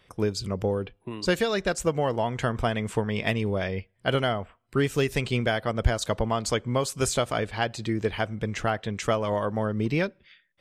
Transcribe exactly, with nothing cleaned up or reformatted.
lives in a board. Hmm. So I feel like that's the more long-term planning for me anyway. I don't know. Briefly thinking back on the past couple months, like most of the stuff I've had to do that haven't been tracked in Trello are more immediate.